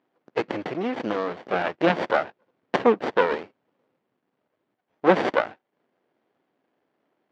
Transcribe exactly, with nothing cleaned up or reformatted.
It continues north via Gloucester, Tewkesbury, Worcester,